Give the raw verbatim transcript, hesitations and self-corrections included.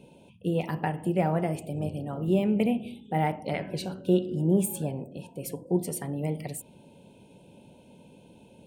Eh, a partir de ahora, de este mes de noviembre, para aquellos que inicien este, sus cursos a nivel terciario.